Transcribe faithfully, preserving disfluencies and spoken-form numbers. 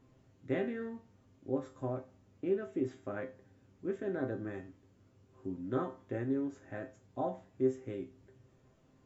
Daniel was caught in a fistfight with another man, who knocked Daniel's hat off his head.